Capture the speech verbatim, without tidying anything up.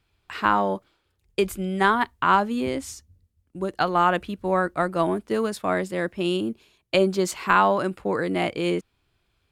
how it's not obvious what a lot of people are, are going through as far as their pain, and just how important that is.